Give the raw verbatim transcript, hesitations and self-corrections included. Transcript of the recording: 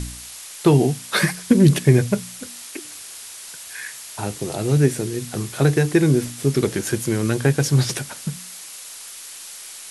どうみたいな。あ、この、あのですよね。あの、空手やってるんですとかっていう説明を何回かしました。